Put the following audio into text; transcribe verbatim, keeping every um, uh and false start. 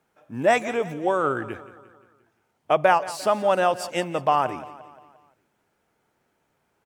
negative word about someone else in the body.